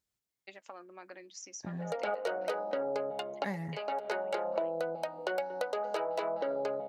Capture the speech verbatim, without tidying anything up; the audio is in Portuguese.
esteja falando uma grandíssima besteira também. É.